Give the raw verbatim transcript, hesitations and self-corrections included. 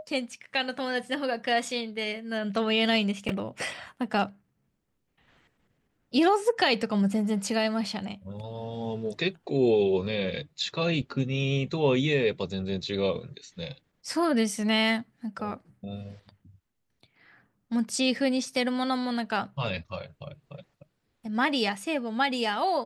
建築家の友達の方が詳しいんで、なんとも言えないんですけど、なんか、色使いとかも全然違いましたね。ああ、もう結構ね、近い国とはいえ、やっぱ全然違うんですね。そうですね。なんか、うん、モチーフにしてるものもなんか、はいはいはいはい。マリア、聖母マリアを